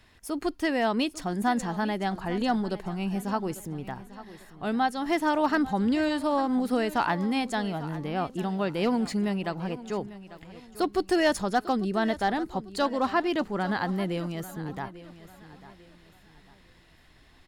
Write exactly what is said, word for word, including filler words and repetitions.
소프트웨어 및 전산 자산에 대한 관리 업무도 병행해서 하고 있습니다. 얼마 전 회사로 한 법률사무소에서 안내장이 왔는데요. 이런 걸 내용 증명이라고 하겠죠. 소프트웨어 저작권 위반에 따른 법적으로 합의를 보라는 안내 내용이었습니다.